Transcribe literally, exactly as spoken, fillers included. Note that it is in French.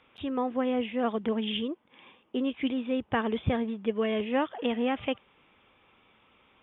bâtiment voyageurs d'origine, inutilisé par le service des voyageurs est réaffecté.